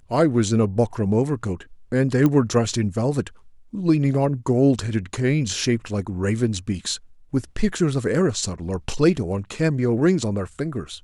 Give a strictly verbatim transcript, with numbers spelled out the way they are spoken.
I was in a buckram overcoat, and they were dressed in velvet, leaning on gold-headed canes shaped like ravens' beaks, with pictures of Aristotle or Plato on cameo rings on their fingers.